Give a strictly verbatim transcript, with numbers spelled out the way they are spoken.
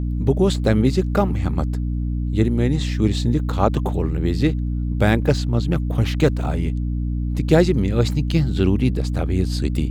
بہٕ گوس تمہ وز کم ہٮ۪متھ ییٚلہ میٛٲنس شُرۍ سٕنٛد كھاتہٕ کھولنہٕ وِزِ بینكس منٛز مےٚ كھۄشكیتھ آیہ تکیاز مےٚ ٲسۍ نہٕ کٮ۪نٛہہ ضروٗری دستاویز سۭتۍ۔